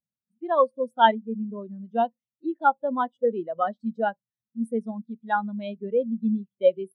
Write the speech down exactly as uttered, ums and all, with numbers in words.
bir Ağustos tarihlerinde oynanacak ilk hafta maçlarıyla başlayacak. Bu sezonki planlamaya göre ligin ilk devresi